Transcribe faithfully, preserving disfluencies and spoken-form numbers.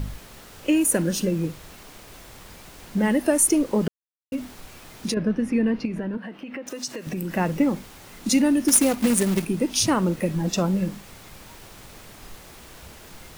ਇਹ ਸਮਝ ਲਈਏ ਮੈਨੀਫੈਸਟਿੰਗ ਉਦੋਂ ਜਦੋਂ ਤੁਸੀਂ ਉਹਨਾਂ ਚੀਜ਼ਾਂ ਨੂੰ ਹਕੀਕਤ ਵਿੱਚ ਤਬਦੀਲ ਕਰਦੇ ਹੋ ਜਿਨ੍ਹਾਂ ਨੂੰ ਤੁਸੀਂ ਆਪਣੀ ਜ਼ਿੰਦਗੀ ਵਿੱਚ ਸ਼ਾਮਲ ਕਰਨਾ ਚਾਹੁੰਦੇ ਹੋ।